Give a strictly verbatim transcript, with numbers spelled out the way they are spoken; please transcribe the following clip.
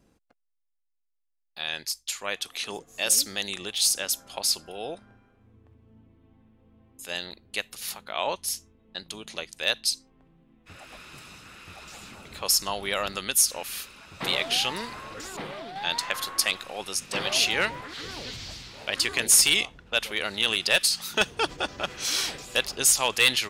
and try to kill as many liches as possible. Then get the fuck out and do it like that. Because now we are in the midst of the action and have to tank all this damage here. Right, you can see that we are nearly dead. That is how dangerous